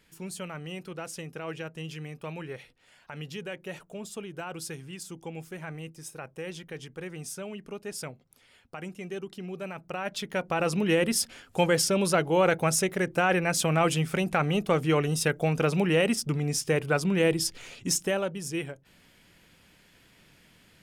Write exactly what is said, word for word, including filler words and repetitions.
Funcionamento da Central de Atendimento à Mulher. A medida quer consolidar o serviço como ferramenta estratégica de prevenção e proteção. Para entender o que muda na prática para as mulheres, conversamos agora com a secretária nacional de enfrentamento à violência contra as mulheres, do Ministério das Mulheres, Estela Bezerra.